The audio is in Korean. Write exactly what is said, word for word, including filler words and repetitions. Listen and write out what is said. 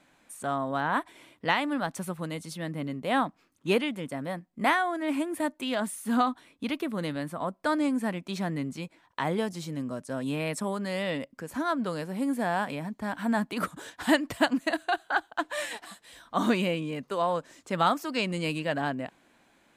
so와 라임을 맞춰서 보내주시면 되는데요. 예를 들자면 나 오늘 행사 뛰었어. 이렇게 보내면서 어떤 행사를 뛰셨는지 알려주시는 거죠. 예, 저 오늘 그 상암동에서 행사 예, 한탕 하나 뛰고 한탕 어, 예, 예. 또 어, 제 마음속에 있는 얘기가 나왔네요.